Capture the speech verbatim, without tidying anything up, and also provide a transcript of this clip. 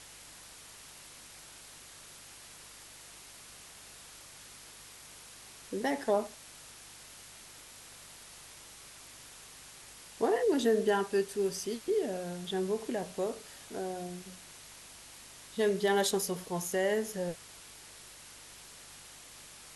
D'accord. Ouais, moi j'aime bien un peu tout aussi. Euh, j'aime beaucoup la pop. Euh, j'aime bien la chanson française.